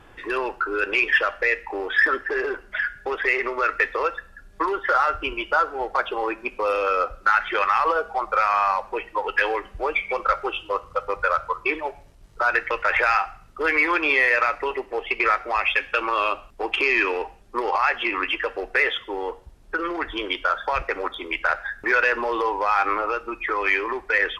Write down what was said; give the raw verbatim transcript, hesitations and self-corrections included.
Luc, Nic și Petcu sunt pus să-i număr pe toți, plus alți invitați, vom facem o echipă națională contra foștilor de Old Boys, contra foștilor jucători de la Cortinu, care tot așa, în iunie era totul posibil, acum așteptăm Ocheiu, lui Hagi, lui Gică Popescu, sunt mulți invitați, foarte mulți invitați. Viorel Moldovan, Răducioiu, Lupescu.